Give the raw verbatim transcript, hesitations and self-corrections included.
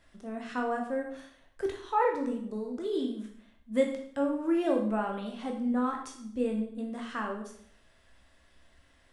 Mother, however, could hardly believe that a real brownie had not been in the house.